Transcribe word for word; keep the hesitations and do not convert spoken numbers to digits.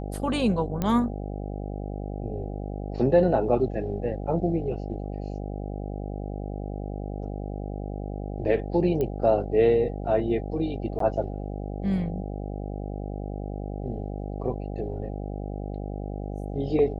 소리인 거구나. 음, 군대는 안 가도 되는데 한국인이었으면 좋겠어. 내 뿌리니까 내 아이의 뿌리이기도 하잖아. 음. 음, 그렇기 때문에 이게